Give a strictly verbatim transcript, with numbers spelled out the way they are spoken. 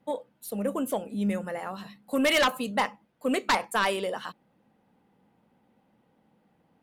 สมมุติถ้าคุณส่งอีเมลมาแล้วค่ะคุณไม่ได้รับฟีดแบ็กคุณไม่แปลกใจเลยเหรอคะ